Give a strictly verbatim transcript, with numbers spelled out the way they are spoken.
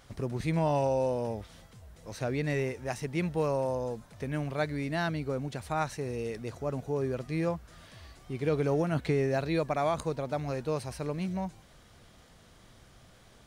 Nos propusimos, o sea, viene de, de hace tiempo tener un rugby dinámico, de muchas fases, de, de jugar un juego divertido. Y creo que lo bueno es que de arriba para abajo tratamos de todos hacer lo mismo.